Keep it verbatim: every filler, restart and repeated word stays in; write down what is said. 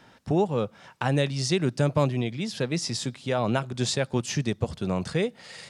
pour euh, analyser le tympan d'une église. Vous savez, c'est ce qu'il y a en arc de cercle au-dessus des portes d'entrée.